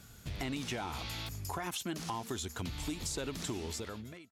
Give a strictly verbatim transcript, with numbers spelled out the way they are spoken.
any job, Craftsman offers a complete set of tools that are made